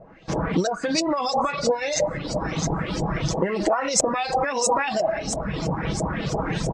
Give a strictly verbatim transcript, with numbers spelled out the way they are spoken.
नस्ली मोहब्बत में इम्कानी समाज का होता है।